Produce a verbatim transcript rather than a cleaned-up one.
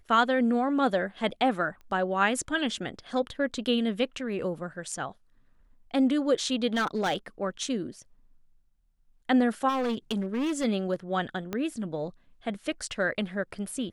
father nor mother had ever, by wise punishment, helped her to gain a victory over herself, and do what she did not like or choose. And their folly in reasoning with one unreasonable had fixed her in her conceit.